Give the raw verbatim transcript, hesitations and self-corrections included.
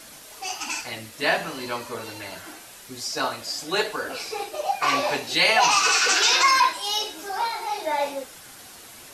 And definitely don't go to the man who's selling slippers and pajamas.